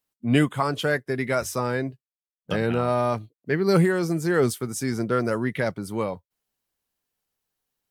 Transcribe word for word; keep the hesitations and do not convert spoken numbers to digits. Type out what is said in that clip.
new contract that he got signed, okay. and uh, maybe little heroes and zeros for the season during that recap as well.